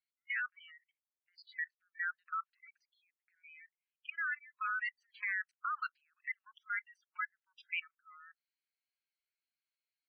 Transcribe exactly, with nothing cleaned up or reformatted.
Now then, as Jasper mounted off to execute the command, get on your bonnets and hats, all of you, and we'll try this wonderful tram car.